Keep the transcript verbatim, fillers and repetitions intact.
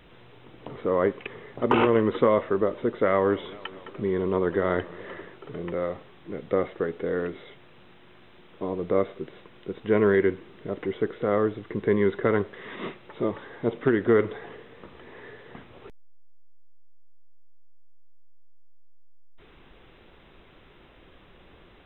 So I, I've been running the saw for about six hours, me and another guy, and uh, that dust right there is all the dust that's, that's generated after six hours of continuous cutting. So that's pretty good.